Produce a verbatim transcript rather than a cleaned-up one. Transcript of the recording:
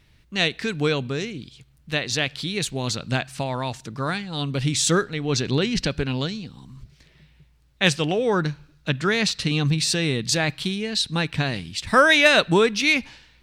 Now, it could well be that Zacchaeus wasn't that far off the ground, but he certainly was at least up in a limb. As the Lord addressed him, he said, "Zacchaeus, make haste. Hurry up, would you?